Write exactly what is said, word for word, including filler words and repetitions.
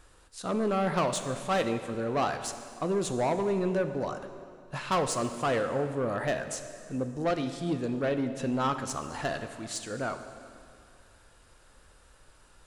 Some in our house were fighting for their lives, others wallowing in their blood, the house on fire over our heads, and the bloody heathen ready to knock us on the head if we stirred out.